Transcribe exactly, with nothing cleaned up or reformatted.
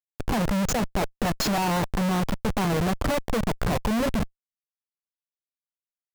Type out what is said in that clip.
ผ่านทั้งจากปรัชญาอนาธิปไตยและครอบครัวเขาก็เลือก